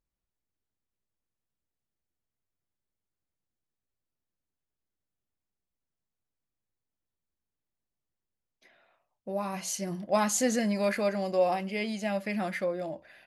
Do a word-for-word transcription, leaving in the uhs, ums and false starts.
哇，行，哇，谢谢你给我说这么多，你这些意见我非常受用。